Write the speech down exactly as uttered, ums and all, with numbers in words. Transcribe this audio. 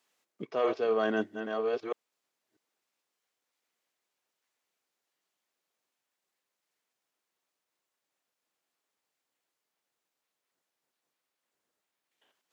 Tabii tabii aynen. Hani haber yok.